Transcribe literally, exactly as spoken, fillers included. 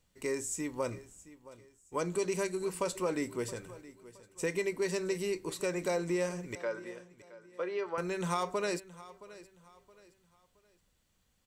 के सी one one क्यों लिखा? क्योंकि फर्स्ट वाली इक्वेशन है। सेकेंड इक्वेशन लिखी, उसका निकाल दिया निकाल दिया पर ये वन एंड हाफ है ना,